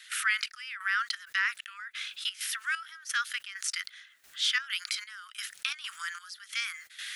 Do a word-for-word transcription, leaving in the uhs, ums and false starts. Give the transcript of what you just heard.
Frantically around to the back door, he threw himself against it, shouting to know if anyone was within.